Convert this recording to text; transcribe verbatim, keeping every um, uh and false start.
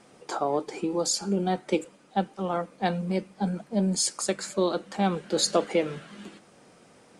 thought he was a lunatic at lark and made an unsuccessful attempt to stop him.